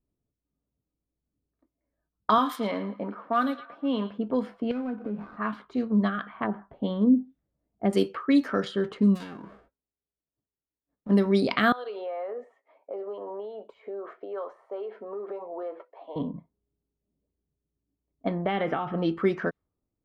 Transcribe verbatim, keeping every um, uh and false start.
Often in chronic pain, people feel like they have to not have pain as a precursor to move. When the reality is, is we need to feel safe moving with pain. And that is often the precursor.